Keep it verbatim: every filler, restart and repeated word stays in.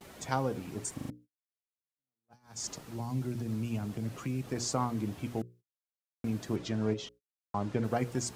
Totality. It's last longer than me. I'm going to create this song and people listening to it generation. I'm going to write this